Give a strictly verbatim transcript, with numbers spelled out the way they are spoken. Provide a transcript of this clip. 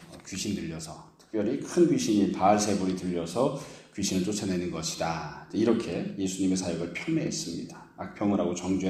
귀신 들려서, 특별히 큰 귀신인 바알세불이 들려서 귀신을 쫓아내는 것이다. 이렇게 예수님의 사역을 폄훼했습니다. 악평을 하고 정죄